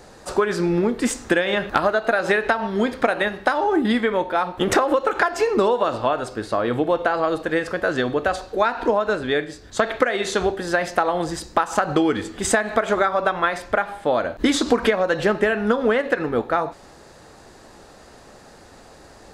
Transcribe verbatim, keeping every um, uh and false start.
Cores muito estranhas. A roda traseira tá muito pra dentro. Tá horrível meu carro. Então eu vou trocar de novo as rodas, pessoal. E eu vou botar as rodas trezentos e cinquenta Z. Eu vou botar as quatro rodas verdes. Só que pra isso eu vou precisar instalar uns espaçadores, que servem pra jogar a roda mais pra fora. Isso porque a roda dianteira não entra no meu carro.